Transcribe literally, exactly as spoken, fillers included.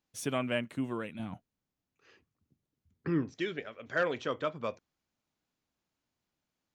sit on Vancouver right now. Excuse me, I'm apparently choked up about